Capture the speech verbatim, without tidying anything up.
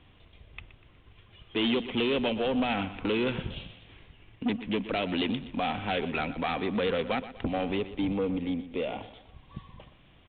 ปียุบเลือบองโวนมาเลือนิบยุบเปล่าลิ้มบ่าให้กำลังบ่าวิใบรอยวัดมอเวปีเมอร์มิลลิเปีย